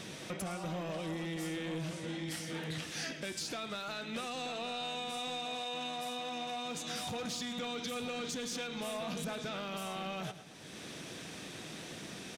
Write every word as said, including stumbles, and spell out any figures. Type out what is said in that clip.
تنهایی اجتمع الناس خورشید و جلو چشم ماه زدن